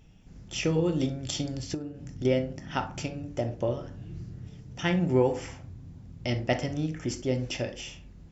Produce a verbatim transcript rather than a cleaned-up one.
Cheo Lim Chin Sun Lian Hup Keng Temple Pine Grove and Bethany Christian Church